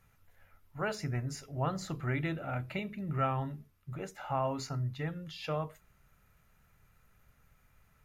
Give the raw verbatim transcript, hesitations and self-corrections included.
Residents once operated a camping ground, guest house and gem shop.